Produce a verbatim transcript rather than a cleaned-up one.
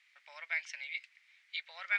Power banks అనేవి. ఈ power bank